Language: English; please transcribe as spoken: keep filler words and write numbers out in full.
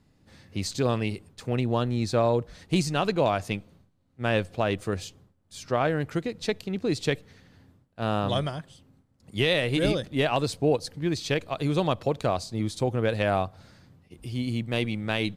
He's still only twenty-one years old. He's another guy I think may have played for Australia in cricket. Check. Can you please check? Um, Lomax. Yeah. He, really? He, yeah. Other sports. Can you please check? He was on my podcast and he was talking about how he, he maybe made